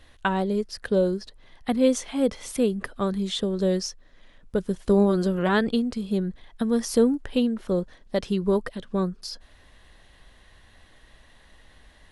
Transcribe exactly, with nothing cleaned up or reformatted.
eyelids closed, and his head sank on his shoulders. But the thorns ran into him and were so painful that he woke at once.